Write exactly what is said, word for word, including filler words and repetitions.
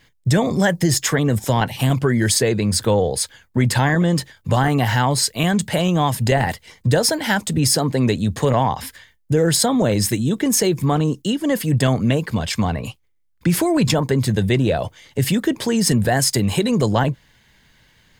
Don't let this train of thought hamper your savings goals. Retirement, buying a house, and paying off debt doesn't have to be something that you put off. There are some ways that you can save money even if you don't make much money. Before we jump into the video, if you could please invest in hitting the like